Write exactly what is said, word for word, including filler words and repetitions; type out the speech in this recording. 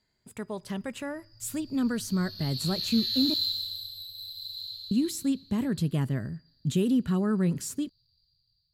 Comfortable temperature? Sleep Number smart beds let you in. You sleep better together. J D Power ranks Sleep